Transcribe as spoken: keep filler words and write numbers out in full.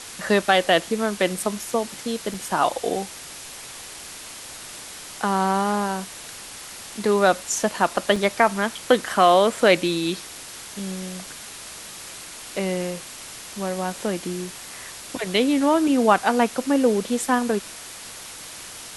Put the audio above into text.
เคยไปแต่ที่มันเป็นส้มๆที่เป็นเสาอ่าดูแบบสถาปัตยกรรมนะตึกเขาสวยดีอืมเออวัดวัดสวยดีเหมือนได้ยินว่ามีวัดอะไรก็ไม่รู้ที่สร้างโดย